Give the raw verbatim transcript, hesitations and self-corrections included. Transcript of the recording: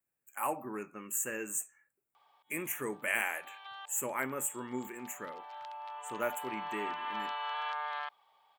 algorithm says intro bad, so I must remove intro. So that's what he did, and it